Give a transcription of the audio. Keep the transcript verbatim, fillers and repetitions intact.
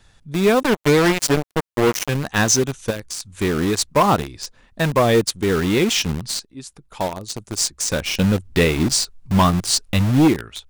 The other varies in proportion as it affects various bodies, and by its variations is the cause of the succession of days, months, and years.